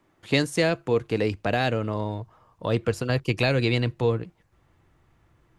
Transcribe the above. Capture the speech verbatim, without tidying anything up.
urgencia porque le dispararon o, o hay personas que, claro, que vienen por...